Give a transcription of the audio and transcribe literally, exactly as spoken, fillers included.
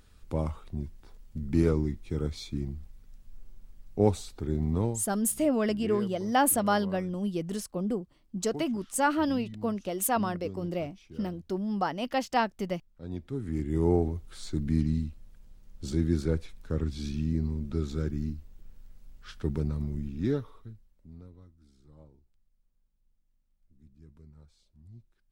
Пахнет белый керосин. Острый нос. ಸಂಸ್ಥೆ ಒಳಗಿರೋ ಎಲ್ಲಾ ಸವಾಲ್ಗಳ್ನೂ ಎದುರಿಸ್ಕೊಂಡು ಜೊತೆಗೆ ಉತ್ಸಾಹನೂ ಇಟ್ಕೊಂಡು ಕೆಲಸ ಮಾಡ್ಬೇಕು ಅಂದ್ರೆ ನಂಗೆ ತುಂಬಾನೇ ಕಷ್ಟ ಆಗ್ತಿದೆ. А не то веревок собери, завязать корзину до зари, чтобы нам уехать на вокзал, где бы нас никто